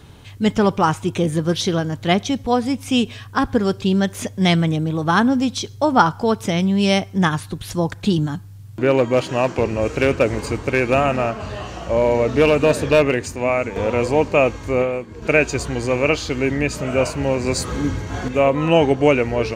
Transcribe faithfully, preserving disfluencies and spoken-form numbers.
Metaloplastika je završila na trećoj poziciji, a prvotimac Nemanja Milovanović ovako ocenjuje nastup svog tima. Bilo je baš naporno, tri utakmice, tri dana. Bilo je dosta dobrih stvari. Rezultat treće smo završili, mislim da smo da mnogo bolje možemo.